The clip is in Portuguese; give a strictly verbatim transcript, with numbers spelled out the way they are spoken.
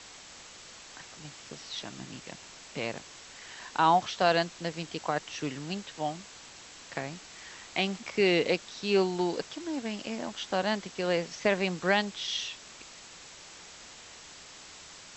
Como é que ele se chama, amiga? Espera. Há um restaurante na vinte e quatro de julho muito bom, ok? Em que aquilo... Aquilo não é bem... É um restaurante, aquilo é... Servem brunch...